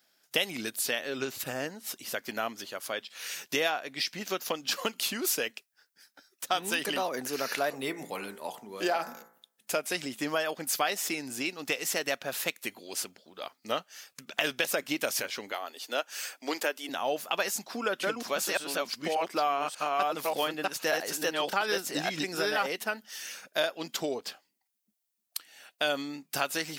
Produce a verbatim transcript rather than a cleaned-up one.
Danny Lithansky, ich sag den Namen sicher falsch, der gespielt wird von John Cusack. Tatsächlich. Genau, in so einer kleinen Nebenrolle auch nur. Ja, ja. Tatsächlich, den wir ja auch in zwei Szenen sehen und der ist ja der perfekte große Bruder, ne? Also besser geht das ja schon gar nicht, ne? Muntert ihn auf, aber ist ein cooler Typ, ja, weißt du, er ist ja Sportler, hat eine Freundin, ist der, ist der totale Liebling seiner Eltern äh, und tot. Ähm, tatsächlich